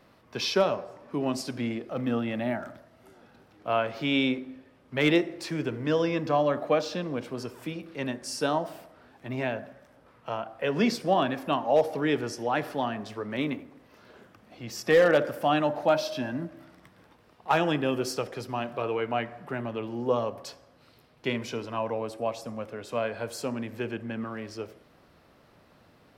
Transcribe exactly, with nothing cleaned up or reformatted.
the show, Who Wants to Be a Millionaire. Uh, he made it to the million dollar question, which was a feat in itself. And he had uh, at least one, if not all three of his lifelines remaining. He stared at the final question. I only know this stuff because, my, by the way, my grandmother loved game shows and I would always watch them with her. So I have so many vivid memories of